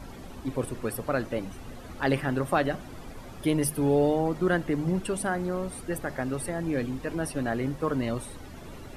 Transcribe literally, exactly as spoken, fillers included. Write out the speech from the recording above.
y por supuesto para el tenis. Alejandro Falla, quien estuvo durante muchos años destacándose a nivel internacional en torneos